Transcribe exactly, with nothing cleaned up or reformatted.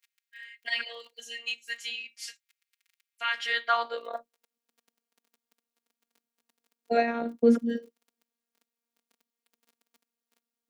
难有不是你自己发觉到的吗？对啊，不是。